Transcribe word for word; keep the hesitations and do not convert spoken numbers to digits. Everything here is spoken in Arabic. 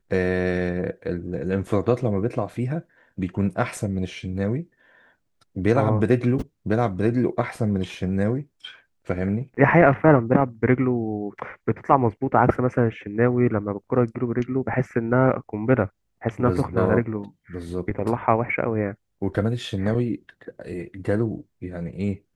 آه ال- الانفرادات لما بيطلع فيها بيكون احسن من الشناوي. بيلعب اه، برجله بيلعب برجله احسن من الشناوي. فاهمني؟ دي حقيقة فعلا بيلعب برجله، بتطلع مظبوطة، عكس مثلا الشناوي لما الكرة تجيله برجله بحس إنها قنبلة، بحس إنها سخنة على بالظبط، رجله، بالظبط. بيطلعها وحشة أوي يعني. وكمان الشناوي جاله يعني ايه